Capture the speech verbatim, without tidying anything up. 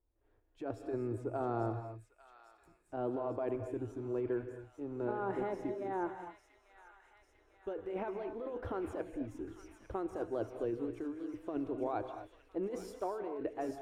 Justin's uh, uh, law-abiding citizen later in the, uh, the heck series. Yeah. But they have like little concept pieces, concept Let's Plays, which are really fun to watch. And this started as